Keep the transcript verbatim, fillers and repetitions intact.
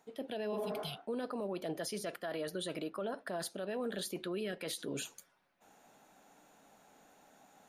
El projecte preveu afectar una coma vuitanta-sis hectàrees d'ús agrícola que es preveuen restituir a aquest ús.